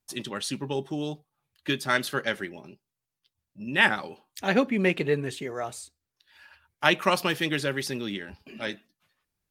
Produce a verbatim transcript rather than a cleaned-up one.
into our Super Bowl pool. Good times for everyone. Now, I hope you make it in this year, Russ. I cross my fingers every single year. I